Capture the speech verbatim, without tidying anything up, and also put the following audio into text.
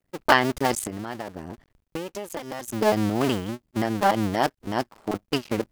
panther ಸಿನಿಮಾದಾಗ Peter ಸೆಲ್ಲರ್ಸ್ಗ ನೋಡಿ ನಂಗ ನಕ್ ನಕ್ ಹೊಟ್ಟಿ ಹಿಡ್ಕೊಂಡ್